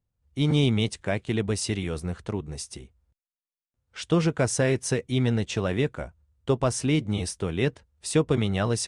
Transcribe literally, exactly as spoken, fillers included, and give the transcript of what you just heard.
и не иметь каких-либо серьезных трудностей. Что же касается именно человека, то последние сто лет все поменялось